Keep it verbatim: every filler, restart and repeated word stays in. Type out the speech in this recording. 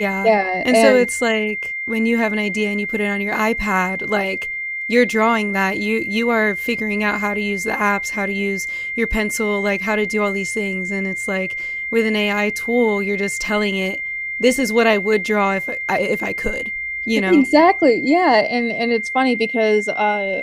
Yeah. Yeah. And, and so it's like when you have an idea and you put it on your iPad, like you're drawing that, you you are figuring out how to use the apps, how to use your pencil, like how to do all these things. And it's like with an A I tool, you're just telling it, this is what I would draw if I, if I could, you know? Exactly. Yeah. And, and it's funny because uh,